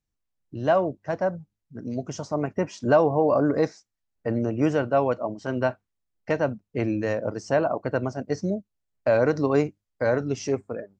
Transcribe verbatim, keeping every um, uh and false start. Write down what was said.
لو كتب، ممكن الشخص ما يكتبش، لو هو قال له اف ان اليوزر دوت او المستخدم ده كتب ال- الرساله او كتب مثلا اسمه، اعرض له ايه؟ اعرض له الشيء الفلاني.